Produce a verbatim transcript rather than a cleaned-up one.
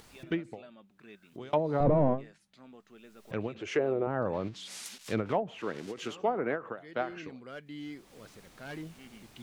people. We all got on and went to Shannon, Ireland in a Gulfstream, which is quite an aircraft, actually.